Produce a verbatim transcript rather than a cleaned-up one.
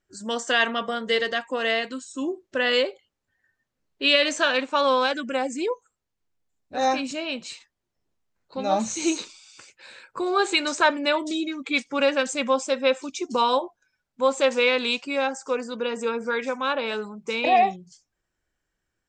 Eles mostraram uma bandeira da Coreia do Sul pra ele. E ele, só, ele falou, é do Brasil? Eu fiquei, É, gente, como assim? nossa. Como assim? Não sabe nem o mínimo que, por exemplo, se você vê futebol, você vê ali que as cores do Brasil é verde e amarelo. Não É, tem.